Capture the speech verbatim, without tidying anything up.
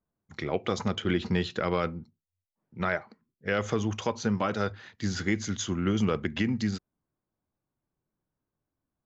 glaubt das natürlich nicht, aber naja, er versucht trotzdem weiter, dieses Rätsel zu lösen oder beginnt dieses